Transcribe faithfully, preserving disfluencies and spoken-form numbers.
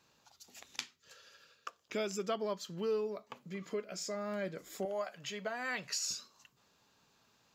Because the double ups will be put aside for G Banks.